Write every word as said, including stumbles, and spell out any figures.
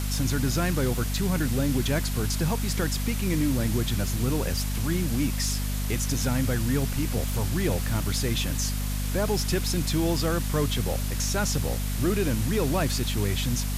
Lessons are designed by over two hundred language experts to help you start speaking a new language in as little as three weeks. It's designed by real people for real conversations. Babbel's tips and tools are approachable, accessible, rooted in real-life situations,